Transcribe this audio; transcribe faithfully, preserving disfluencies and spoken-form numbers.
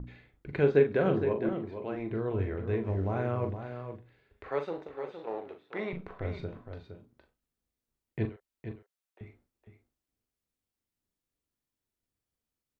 Because they've done because what we explained earlier. They've allowed, allowed present personal to be present, present in, in